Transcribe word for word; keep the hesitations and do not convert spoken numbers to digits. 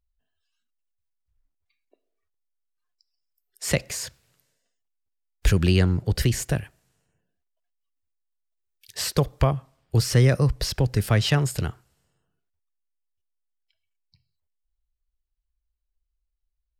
sex. Problem och tvister. Stoppa och säga upp Spotify-tjänsterna.